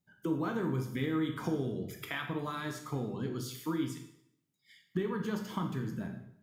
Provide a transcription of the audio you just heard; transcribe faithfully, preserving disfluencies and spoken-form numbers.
The weather was very cold, capitalized cold. It was freezing. They were just hunters then.